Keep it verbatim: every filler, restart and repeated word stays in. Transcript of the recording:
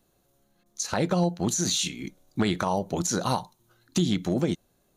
才高不自诩，位高不自傲，地不畏